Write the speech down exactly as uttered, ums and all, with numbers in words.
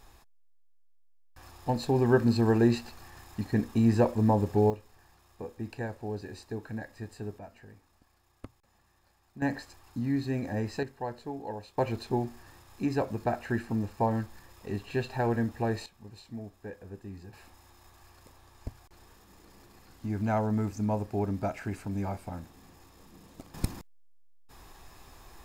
Once all the ribbons are released, you can ease up the motherboard, but be careful as it is still connected to the battery. Next, using a safe pry tool or a spudger tool, ease up the battery from the phone. It is just held in place with a small bit of adhesive. You have now removed the motherboard and battery from the iPhone.